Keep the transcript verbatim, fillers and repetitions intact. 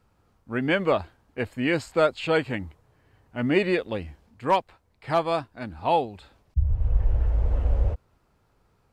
Remember, if the earth starts shaking, immediately drop, cover and hold.